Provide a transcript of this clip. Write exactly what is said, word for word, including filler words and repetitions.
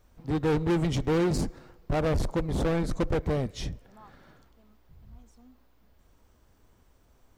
de dois mil e vinte e dois para as comissões competentes.